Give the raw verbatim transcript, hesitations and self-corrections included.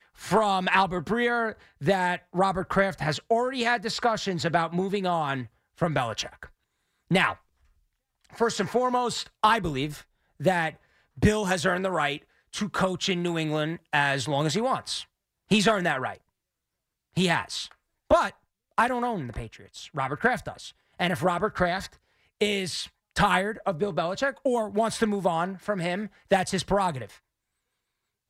from Albert Breer that Robert Kraft has already had discussions about moving on from Belichick. Now, first and foremost, I believe that Bill has earned the right to coach in New England as long as he wants. He's earned that right. He has. But I don't own the Patriots. Robert Kraft does. And if Robert Kraft is tired of Bill Belichick or wants to move on from him, that's his prerogative.